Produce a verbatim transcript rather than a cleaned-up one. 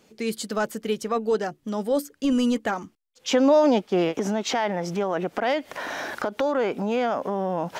две тысячи двадцать третьего года, но ВОС и ныне там. Чиновники изначально сделали проект, который не